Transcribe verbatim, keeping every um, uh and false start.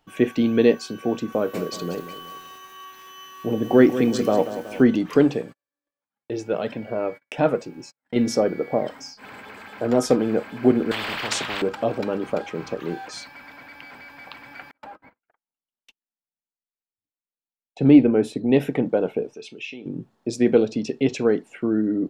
fifteen minutes and forty-five minutes to make. One of the great things about three D printing is that I can have cavities inside of the parts, and that's something that wouldn't really be possible with other manufacturing techniques. To me, the most significant benefit of this machine is the ability to iterate through